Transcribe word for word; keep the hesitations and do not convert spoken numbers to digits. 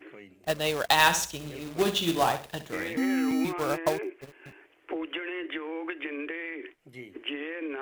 and they were asking you, would you like a drink? You were holding